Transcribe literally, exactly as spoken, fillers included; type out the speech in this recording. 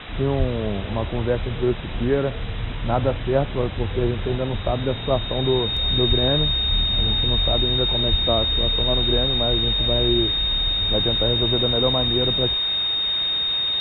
tinha um, uma conversa entre eu e o Siqueira, nada certo, porque a gente ainda não sabe da situação do, do Grêmio, a gente não sabe ainda como é que está a situação lá no Grêmio, mas a gente vai, vai tentar resolver da melhor maneira para